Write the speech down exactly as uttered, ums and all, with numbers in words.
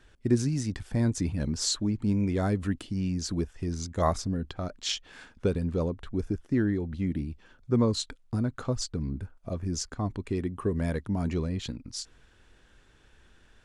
It is easy to fancy him sweeping the ivory keys with his gossamer touch that enveloped with ethereal beauty the most unaccustomed of his complicated chromatic modulations.